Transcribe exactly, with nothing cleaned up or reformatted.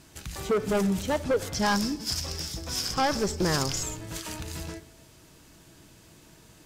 Chuột đồng chất bụng trắng. Harvest mouse.